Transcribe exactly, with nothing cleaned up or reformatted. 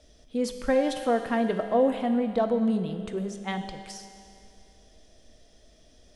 He is praised for a kind of O. Henry double meaning to his antics.